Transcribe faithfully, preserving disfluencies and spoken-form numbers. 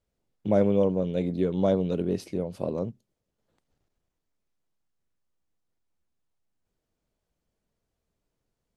Maymun ormanına gidiyorum. Maymunları besliyorum falan.